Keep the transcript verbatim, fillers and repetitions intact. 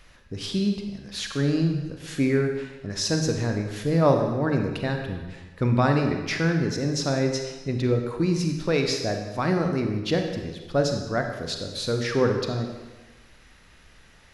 The heat and the scream, the fear, and a sense of having failed and warning the captain, combining to churn his insides into a queasy place that violently rejected his pleasant breakfast of so short a time.